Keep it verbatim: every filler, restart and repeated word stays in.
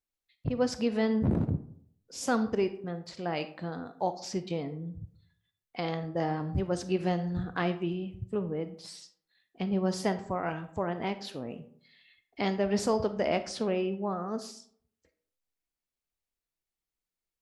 He was given some treatment like uh, oxygen, and um, he was given I V fluids, and he was sent for, a, for an x-ray. And the result of the x-ray was